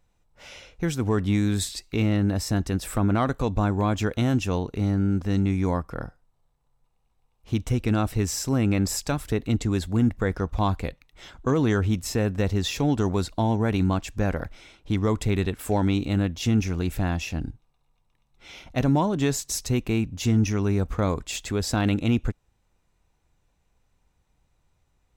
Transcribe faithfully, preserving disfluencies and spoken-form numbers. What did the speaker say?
Here's the word used in a sentence from an article by Roger Angell in The New Yorker. He'd taken off his sling and stuffed it into his windbreaker pocket. Earlier he'd said that his shoulder was already much better. He rotated it for me in a gingerly fashion. Etymologists take a gingerly approach to assigning any particular